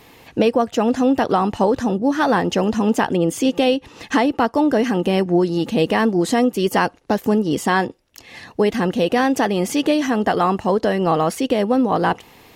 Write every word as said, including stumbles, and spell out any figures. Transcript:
美國總統特朗普同烏克蘭總統澤連斯基喺白宮舉行嘅會議期間互相指責，不歡而散。會談期間，澤連斯基向特朗普對俄羅斯嘅溫和立